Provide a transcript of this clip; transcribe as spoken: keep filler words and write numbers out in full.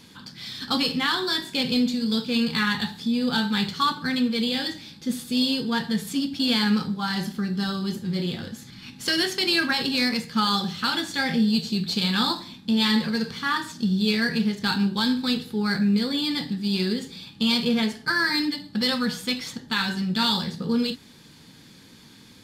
Okay, now let's get into looking at a few of my top earning videos to see what the C P M was for those videos. So this video right here is called How to Start a YouTube Channel, and over the past year it has gotten one point four million views and it has earned a bit over six thousand dollars. But when we